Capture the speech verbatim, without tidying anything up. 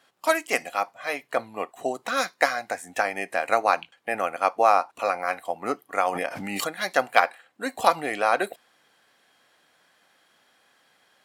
ข้อที่เจ็ดนะครับให้กำหนดโควต้าการตัดสินใจในแต่ละวันแน่นอนนะครับว่าพลังงานของมนุษย์เราเนี่ยมีค่อนข้างจำกัดด้วยความเหนื่อยล้าด้วย